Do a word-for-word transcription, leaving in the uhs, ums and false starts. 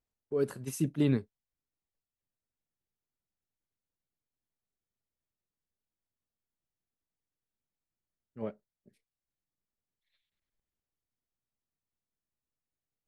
Faut être discipliné. Ouais.